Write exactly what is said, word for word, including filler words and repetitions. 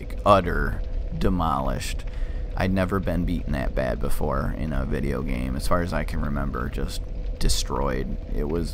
like utter demolished. I'd never been beaten that bad before in a video game, as far as I can remember. Just destroyed. It was